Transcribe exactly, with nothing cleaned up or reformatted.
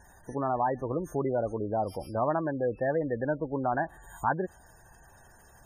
உண்டான வாய்ப்புகளும் கூடி வரக்கூடியதாக இருக்கும். கவனம் என்பது தேவை. இந்த தினத்துக்குண்டான அதிர்